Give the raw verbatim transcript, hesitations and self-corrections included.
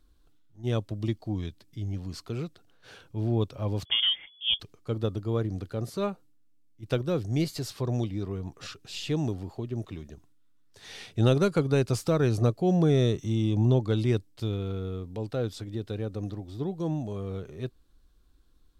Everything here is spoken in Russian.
не опубликует и не выскажет. Вот, а во когда договорим до конца, и тогда вместе сформулируем, с чем мы выходим к людям. Иногда, когда это старые знакомые и много лет э, болтаются где-то рядом друг с другом, э, это